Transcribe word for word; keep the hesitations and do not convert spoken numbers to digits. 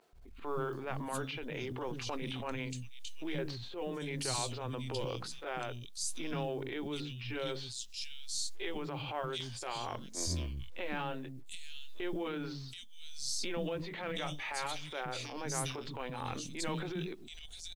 for that March and April of twenty twenty, we had so many jobs on the books that, you know, it was just, it was a hard stop. And it was, you know, once you kind of got past that, oh my gosh, what's going on? You know, because